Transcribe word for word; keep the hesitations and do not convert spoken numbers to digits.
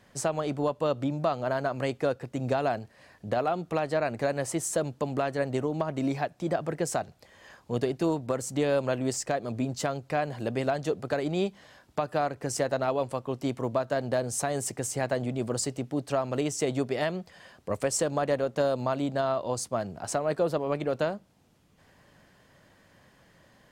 Sama ibu bapa bimbang anak-anak mereka ketinggalan dalam pelajaran kerana sistem pembelajaran di rumah dilihat tidak berkesan. Untuk itu, bersedia melalui Skype membincangkan lebih lanjut perkara ini pakar Kesihatan Awam Fakulti Perubatan dan Sains Kesihatan Universiti Putra Malaysia U P M, Profesor Madya Doktor Malina Osman. Assalamualaikum, selamat pagi Doktor.